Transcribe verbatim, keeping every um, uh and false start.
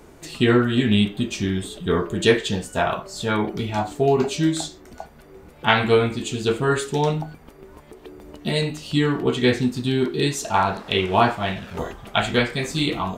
Here you need to choose your projection style. So we have four to choose. I'm going to choose the first one. And here what you guys need to do is add a Wi-Fi network. As you guys can see, I'm